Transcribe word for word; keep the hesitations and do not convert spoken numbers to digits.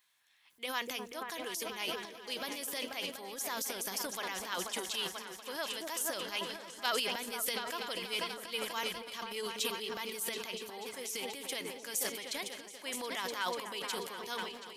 Để hoàn thành tốt các nội dung này, Ủy ban Nhân dân thành phố giao Sở Giáo dục và Đào tạo chủ trì, phối hợp với các sở ngành và Ủy ban Nhân dân các quận huyện liên quan tham mưu trình Ủy ban Nhân dân thành phố phê duyệt tiêu chuẩn cơ sở vật chất, quy mô đào tạo của bảy trường phổ thông